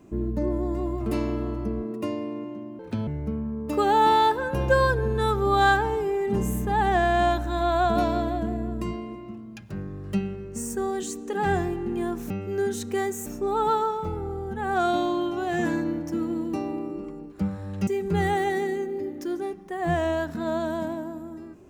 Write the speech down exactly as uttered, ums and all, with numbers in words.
Flor ao vento, cimento da terra.